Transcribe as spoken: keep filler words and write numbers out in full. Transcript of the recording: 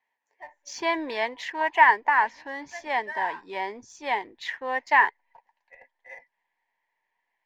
千绵车站大村线的沿线车站。